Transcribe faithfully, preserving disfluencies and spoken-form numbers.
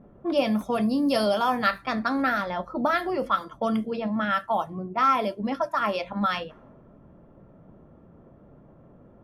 เย็นคนยิ่งเยอะ เรานัดกันตั้งนานแล้ว คือบ้านกูอยู่ฝั่งธน กูยังมาก่อนมึงได้เลย กูไม่เข้าใจอะ ทำไม?